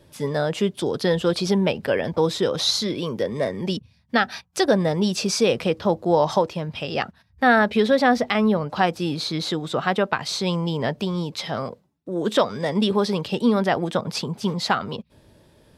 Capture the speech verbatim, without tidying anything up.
子呢去佐证说其实每个人都是有适应的能力，那这个能力其实也可以透过后天培养。那比如说像是安永会计师事务所，他就把适应力呢定义成五种能力，或是你可以应用在五种情境上面。